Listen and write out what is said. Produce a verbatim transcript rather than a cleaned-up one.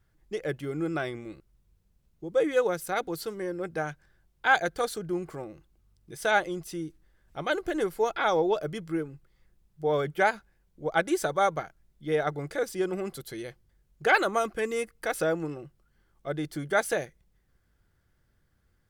ne aduonu nan mu. Wɔbɛwie wɔ saa bosome no da a ɛtɔ so dunkron. Ne saa nti, aman mpanimfoɔ a wɔwɔ Abibirem bɔɔ dwa wɔ Addis Ababa yɛɛ agonkɛseɛ no ho ntotoeɛ. Ghana manpanyin kasa mu no, ɔde too dwa sɛ